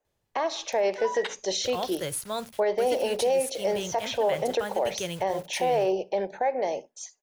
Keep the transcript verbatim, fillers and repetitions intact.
Ashtray visits Dashiki, this month, where they engage in sexual intercourse, the and Trey impregnates.